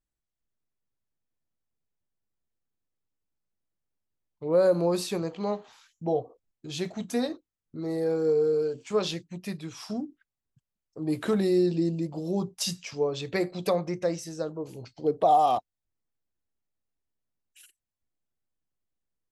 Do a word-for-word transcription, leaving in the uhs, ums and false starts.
Ouais, moi aussi, honnêtement. Bon, j'écoutais, mais euh, tu vois, j'écoutais de fou, mais que les, les, les gros titres, tu vois. J'ai pas écouté en détail ses albums, donc je pourrais pas.